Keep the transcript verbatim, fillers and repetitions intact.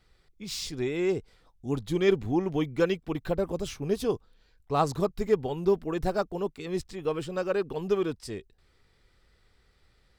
ইস রে, অর্জুনের ভুল বৈজ্ঞানিক পরীক্ষাটার কথা শুনেছ? ক্লাসঘর থেকে বন্ধ পড়ে থাকা কোনও কেমিস্ট্রি গবেষণাগারের গন্ধ বেরোচ্ছে।